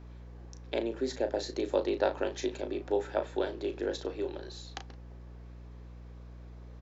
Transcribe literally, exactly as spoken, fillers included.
An increased capacity for data crunching can be both helpful and dangerous to humans.